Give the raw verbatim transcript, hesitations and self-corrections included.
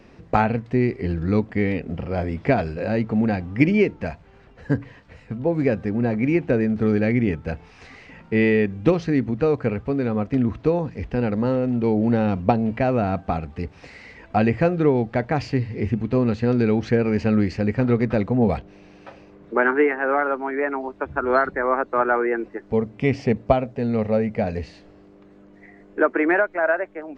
parte el bloque radical. Hay como una grieta, vos fíjate, una grieta dentro de la grieta. Eh, doce diputados que responden a Martín Lustó están armando una bancada aparte. Alejandro Cacase es diputado nacional de la U C R de San Luis. Alejandro, ¿qué tal? ¿Cómo va? Buenos días, Eduardo. Muy bien, un gusto saludarte a vos, a toda la audiencia. ¿Por qué se parten los radicales? Lo primero a aclarar es que es un